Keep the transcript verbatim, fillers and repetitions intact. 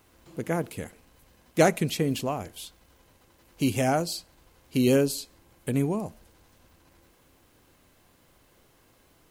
But God can. God can change lives. He has, He is, and He will.